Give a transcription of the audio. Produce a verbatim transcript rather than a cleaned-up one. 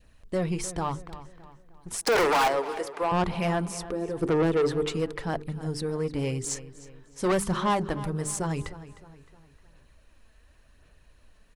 There he stopped, and stood a while with his broad hands spread over the letters which he had cut in those early days, so as to hide them from his sight.